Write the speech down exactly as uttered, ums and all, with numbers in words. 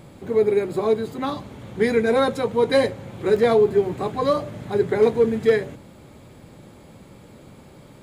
ముఖ్యమంత్రి గారిని స్వాగతిస్తున్నాం. మీరు నెరవేర్చకపోతే ప్రజా ఉద్యమం తప్పదు. అది పెళ్లకూరు నుంచే